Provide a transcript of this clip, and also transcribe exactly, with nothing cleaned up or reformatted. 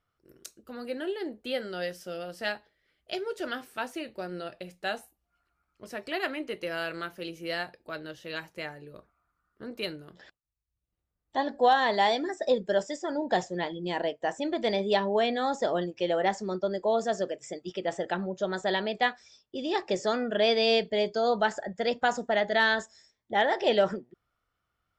como que no lo entiendo eso. O sea, es mucho más fácil cuando estás... O sea, claramente te va a dar más felicidad cuando llegaste a algo. No entiendo. Tal cual, además el proceso nunca es una línea recta, siempre tenés días buenos o en que lográs un montón de cosas o que te sentís que te acercás mucho más a la meta y días que son re depre, todo vas tres pasos para atrás, la verdad que lo,